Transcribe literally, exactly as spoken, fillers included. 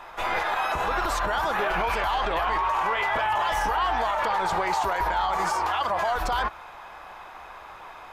Look at the scrambling there, Jose Aldo. I mean, great balance. Brown locked on his waist right now, and he's having a hard time.